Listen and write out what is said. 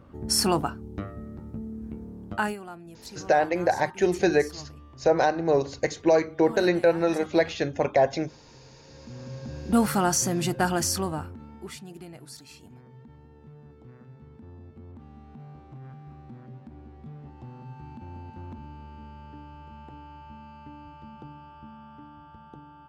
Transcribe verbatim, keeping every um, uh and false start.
Slova. Standing the actual physics, some animals exploit total internal reflection for catching. Doufala jsem, že tahle slova už nikdy neuslyším.